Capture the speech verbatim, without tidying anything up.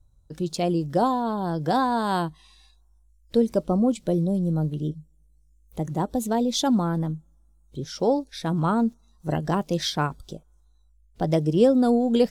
кричали «Га! Га!», только помочь больной не могли. Тогда позвали шамана. Пришел шаман в рогатой шапке. Подогрел на углях